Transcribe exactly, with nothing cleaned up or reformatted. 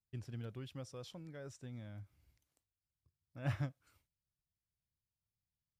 zehn Zentimeter Durchmesser ist schon ein geiles Ding, ey.